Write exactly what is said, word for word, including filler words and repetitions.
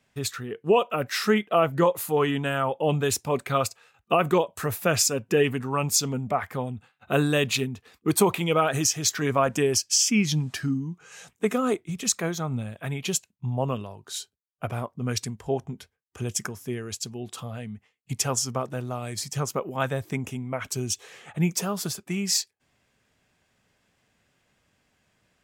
history. What a treat I've got for you now on this podcast. I've got Professor David Runciman back on, a legend. We're talking about his History of Ideas, Season two. The guy, he just goes on there and he just monologues about the most important political theorists of all time. He tells us about their lives. He tells us about why their thinking matters. And he tells us that these